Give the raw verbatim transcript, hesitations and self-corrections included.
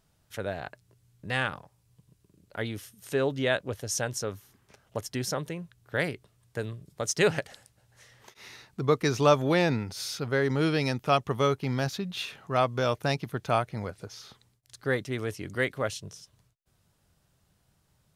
for that. Now, are you filled yet with a sense of, let's do something? Great. Then let's do it. The book is Love Wins, a very moving and thought-provoking message. Rob Bell, thank you for talking with us. It's great to be with you. Great questions.